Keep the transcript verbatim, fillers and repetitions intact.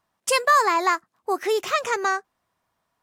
战报来了，我可以看看吗？